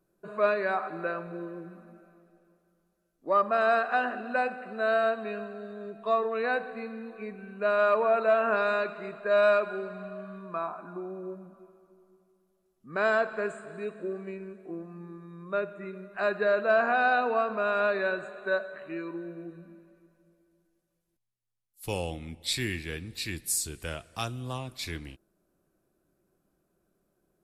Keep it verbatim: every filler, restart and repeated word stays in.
فيعلمون وما أهلكنا من قرية إلا ولها كتاب معلوم ما تسبق من أمة أجلها وما يستأخرون 奉至仁至慈的安拉之名。